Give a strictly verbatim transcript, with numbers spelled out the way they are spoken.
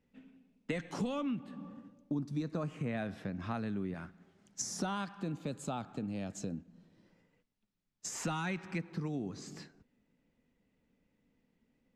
Der kommt und wird euch helfen. Halleluja. Sagt den verzagten Herzen, seid getrost.